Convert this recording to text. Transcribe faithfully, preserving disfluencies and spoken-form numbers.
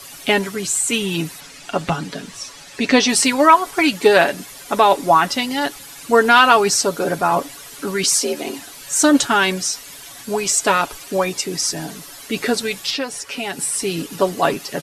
and receive abundance. Because you see, we're all pretty good about wanting it. We're not always so good about receiving it. Sometimes we stop way too soon because we just can't see the light at